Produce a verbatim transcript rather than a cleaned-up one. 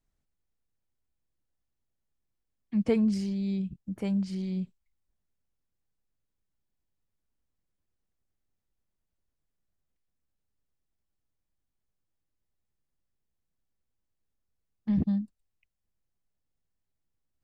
Entendi, entendi. Uhum.